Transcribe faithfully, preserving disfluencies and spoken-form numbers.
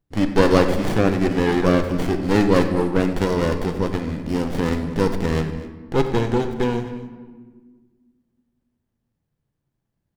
people are like, she's trying to get married off and shit, and they like will rental at the fucking, you know what I'm saying, Dust Gang. Dust Gang, Dust Gang.